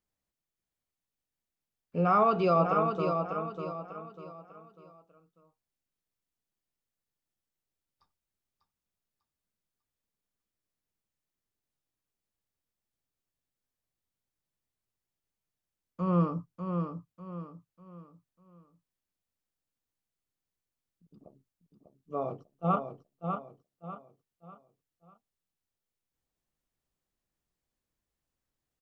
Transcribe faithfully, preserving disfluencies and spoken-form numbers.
La odio a Otranto. Mm, mm, mm, mm, mm. Volta, volta, volta, volta.